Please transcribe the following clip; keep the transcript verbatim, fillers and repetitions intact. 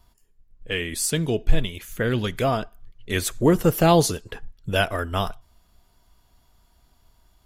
A single penny fairly got is worth a thousand that are not.